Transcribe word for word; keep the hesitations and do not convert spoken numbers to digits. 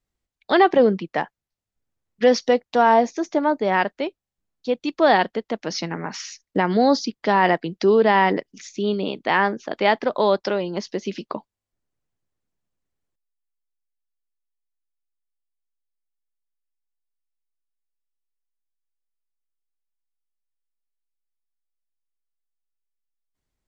Una preguntita. Respecto a estos temas de arte, ¿qué tipo de arte te apasiona más? ¿La música, la pintura, el cine, danza, teatro o otro en específico?